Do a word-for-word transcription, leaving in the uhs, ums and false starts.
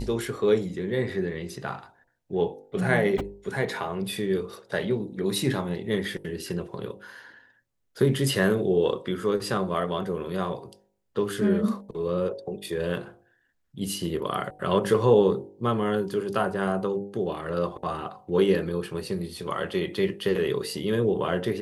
都是和已经认识的人一起打，我不太不太常去在游游戏上面认识新的朋友。所以之前我比如说像玩王者荣耀，都是嗯和同学一起玩，然后之后慢慢就是大家都不玩了的话，我也没有什么兴趣去玩这这这类游戏，因为我玩这些